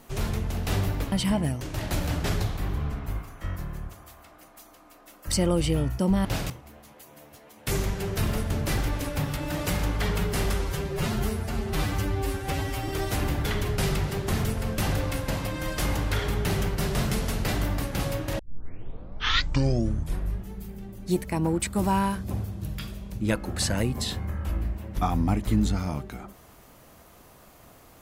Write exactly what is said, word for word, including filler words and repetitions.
Tomáš Havel. Přeložil Tomáš. Štou. Jitka Moučková. Jakub Sajc a Martin Zahálka.